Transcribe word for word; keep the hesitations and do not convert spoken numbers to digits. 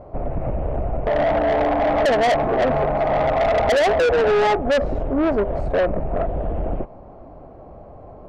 I don't think we had this music store before.